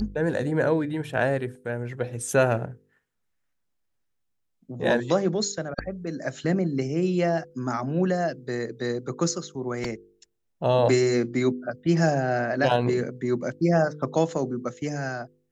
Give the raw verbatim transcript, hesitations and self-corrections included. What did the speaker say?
الافلام القديمه قوي دي مش عارف، مش بحسها يعني. والله بص، انا بحب الافلام اللي هي معموله ب... ب... بقصص وروايات. ب... اه بيبقى فيها لا يعني. بي... بيبقى فيها ثقافه، وبيبقى فيها